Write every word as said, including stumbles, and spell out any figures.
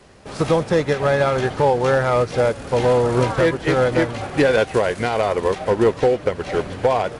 So don't take it right out of your cold warehouse at below room temperature. It, it, and then... it, yeah, that's right. Not out of a, a real cold temperature, but